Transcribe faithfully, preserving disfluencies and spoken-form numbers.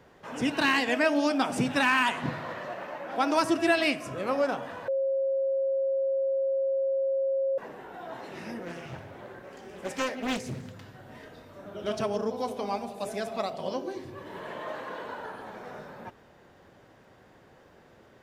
Sí trae, deme uno, sí trae. ¿Cuándo va a surtir al I M S S? Deme uno. Es que, Luis, los chavorrucos tomamos pastillas para todo, güey.